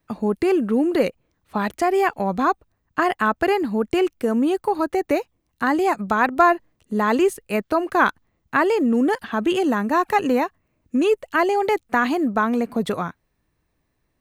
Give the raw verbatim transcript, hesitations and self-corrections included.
Hotel room ᱨᱮ ᱯᱷᱟᱨᱪᱟ ᱨᱮᱭᱟᱜ ᱚᱵᱷᱟᱵ ᱟᱨ ᱟᱯᱮᱨᱮᱱ ᱦᱳᱴᱮᱞ ᱠᱟᱹᱢᱤᱭᱟᱹ ᱠᱚ ᱦᱚᱛᱮᱛᱮ ᱟᱞᱮᱭᱟᱜ ᱵᱟᱨᱵᱟᱨ ᱞᱟᱹᱞᱤᱥ ᱮᱛᱚᱢᱠᱟᱜ ᱟᱞᱮ ᱱᱩᱱᱟᱹᱜ ᱦᱟᱹᱵᱤᱡᱼᱮ ᱞᱟᱸᱜᱟ ᱟᱠᱟᱫ ᱞᱮᱭᱟ ᱱᱤᱛ ᱟᱞᱮ ᱚᱸᱰᱮ ᱛᱟᱦᱮᱱ ᱵᱟᱝᱞᱮ ᱠᱷᱚᱡᱚᱜᱼᱟ ᱾